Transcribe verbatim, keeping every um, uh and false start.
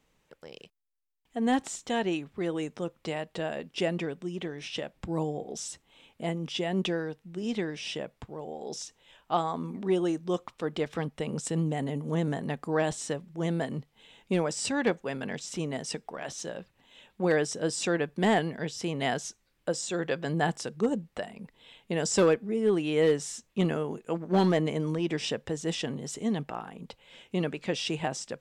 And that study really looked at uh, gender leadership roles. And gender leadership roles um, really look for different things in men and women. Aggressive women, you know, assertive women are seen as aggressive, whereas assertive men are seen as assertive, and that's a good thing. You know, so it really is, you know, a woman in leadership position is in a bind, you know, because she has to